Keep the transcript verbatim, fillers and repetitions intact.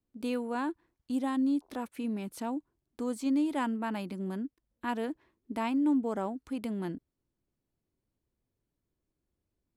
देवआ ईराननि trophy मेचआव द'जिनै रान बानायदोंमोन आरो दाइन नम्बराव फैदोंमोन।